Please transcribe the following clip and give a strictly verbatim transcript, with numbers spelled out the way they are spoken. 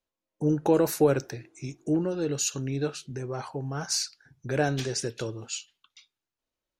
Un coro fuerte y uno de los sonidos de bajo más grandes de todos.